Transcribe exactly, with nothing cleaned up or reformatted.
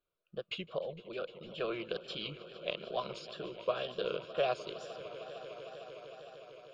The people will enjoy the tea and want to buy the glasses.